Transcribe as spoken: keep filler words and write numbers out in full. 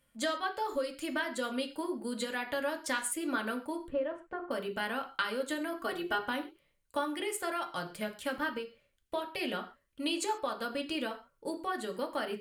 ଜବତ ହୋଇଥିବା ଜମିକୁ ଗୁଜରାଟର ଚାଷୀମାନଙ୍କୁ ଫେରସ୍ତ କରିବାର ଆୟୋଜନ କରିବା ପାଇଁ କଂଗ୍ରେସର ଅଧ୍ୟକ୍ଷ ଭାବେ ପଟେଲ ନିଜ ପଦବୀଟିର ଉପଯୋଗ କରିଥିଲେ।